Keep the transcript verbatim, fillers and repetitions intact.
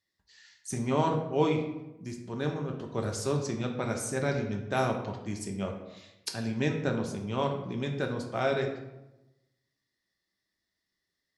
Señor, hoy disponemos nuestro corazón, Señor, para ser alimentado por ti, Señor. Aliméntanos, Señor. Aliméntanos, Padre.